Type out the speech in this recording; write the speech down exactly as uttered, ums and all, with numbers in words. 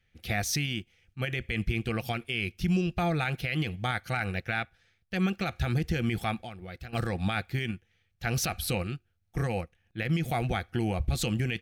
แคสซี่ไม่ได้เป็นเพียงตัวละครเอกที่มุ่งเป้าล้างแค้นอย่างบ้าคลั่งนะครับแต่มันกลับทำให้เธอมีความอ่อนไหวทางอารมณ์มากขึ้นทั้งสับสนโกรธและมีความหวาดกลัวผสมอยู่ใน